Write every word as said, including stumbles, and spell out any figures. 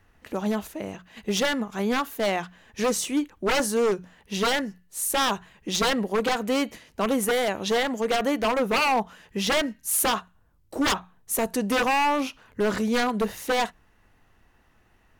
Le rien faire. J'aime rien faire. Je suis oiseux. J'aime ça. J'aime regarder dans les airs. J'aime regarder dans le vent. J'aime ça. Quoi? Ça te dérange, le rien de faire?